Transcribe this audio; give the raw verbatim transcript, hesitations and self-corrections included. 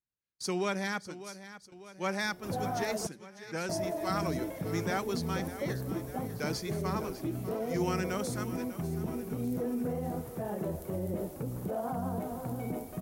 So what happens? So what, happens? What happens with Jason? Does he follow you? I mean, that was my fear. Does he follow you? You want to know something?